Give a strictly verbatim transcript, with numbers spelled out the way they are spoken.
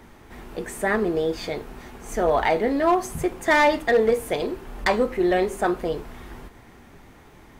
examination. So I don't know, sit tight and listen. I hope you learned something.